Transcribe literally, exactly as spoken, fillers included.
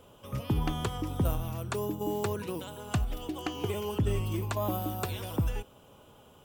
Nta lovolo nge n'wi teki mali.